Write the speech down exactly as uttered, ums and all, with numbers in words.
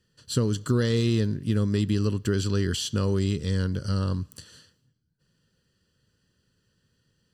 So it was gray and, you know, maybe a little drizzly or snowy. And, um,